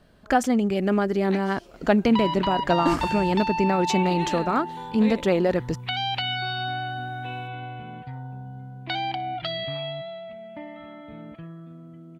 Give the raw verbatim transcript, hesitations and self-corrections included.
பாட்காஸ்ட்டில் நீங்கள் என்ன மாதிரியான கண்டென்ட் எதிர்பார்க்கலாம், அப்புறம் என்னை பற்றின ஒரு சின்ன இன்ட்ரோ தான் இந்த ட்ரெய்லர் எபிசோட்.